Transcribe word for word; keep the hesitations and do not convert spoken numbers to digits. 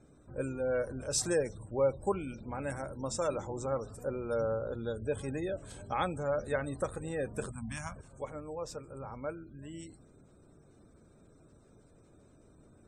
الأسلاك وكل معناها مصالح وزارة الداخلية عندها يعني تقنيات تخدم بها، وإحنا نواصل العمل ل